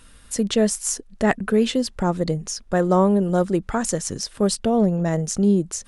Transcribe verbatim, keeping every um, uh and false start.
suggests that gracious providence, by long and lovely processes forestalling man's needs,